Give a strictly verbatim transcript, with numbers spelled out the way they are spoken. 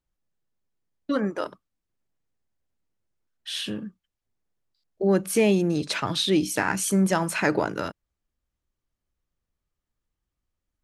炖的，是。我建议你尝试一下新疆菜馆的